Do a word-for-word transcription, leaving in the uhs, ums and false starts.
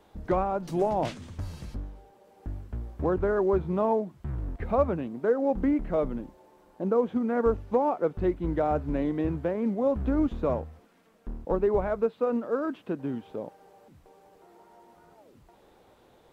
God's laws. Where there was no coveting, there will be coveting. And those who never thought of taking God's name in vain will do so. Or they will have the sudden urge to do so.